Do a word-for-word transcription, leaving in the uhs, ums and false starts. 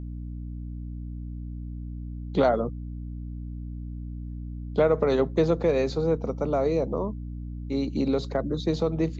Claro, claro, pero yo pienso que de eso se trata la vida, ¿no? Y, y los cambios sí son difíciles.